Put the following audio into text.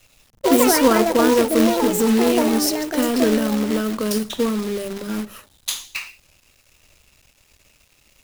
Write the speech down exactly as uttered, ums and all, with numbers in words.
Nesi wa kwanza kumhudumia hospitali la Mulago alikuwa mlemavu.